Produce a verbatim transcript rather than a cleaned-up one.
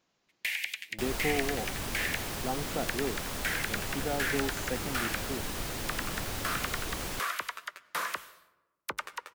Depot Walk, Langsat Road, and Cedar Grove Secondary School.